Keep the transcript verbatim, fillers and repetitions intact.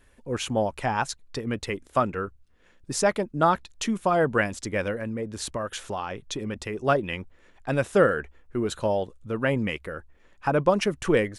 or small cask, to imitate thunder. The second knocked two firebrands together and made the sparks fly, to imitate lightning. And the third, who was called the Rainmaker, had a bunch of twigs